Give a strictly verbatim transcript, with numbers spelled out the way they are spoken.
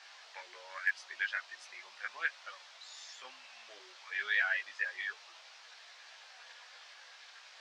fotball og helst spille Champions League om fem år, så må jo jeg, hvis jeg gjør jobben,